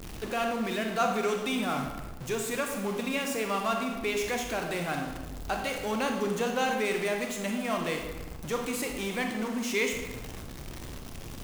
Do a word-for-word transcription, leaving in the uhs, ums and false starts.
ਪੁਸਤਕਾਂ ਨੂੰ ਮਿਲਣ ਦਾ ਵਿਰੋਧੀ ਹਾਂ ਜੋ ਸਿਰਫ ਮੁੱਢਲੀਆਂ ਸੇਵਾਵਾਂ ਦੀ ਪੇਸ਼ਕਸ਼ ਕਰਦੇ ਹਨ ਅਤੇ ਉਹਨਾਂ ਗੁੰਝਲਦਾਰ ਵੇਰਵਿਆਂ ਵਿੱਚ ਨਹੀਂ ਆਉਂਦੇ ਜੋ ਕਿਸੇ ਈਵੈਂਟ ਨੂੰ ਵਿਸ਼ੇਸ਼